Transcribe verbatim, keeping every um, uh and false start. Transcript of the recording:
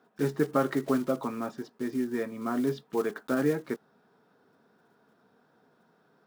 Este parque cuenta con más especies de animales por hectárea que